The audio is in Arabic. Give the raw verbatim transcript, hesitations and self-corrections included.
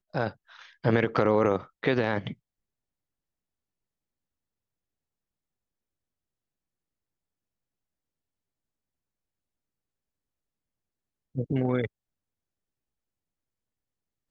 آه. أمير كرارة كده يعني. اسمه إيه؟